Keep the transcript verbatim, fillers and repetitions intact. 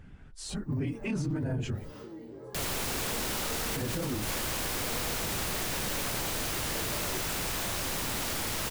It certainly is a menagerie. Can't tell me.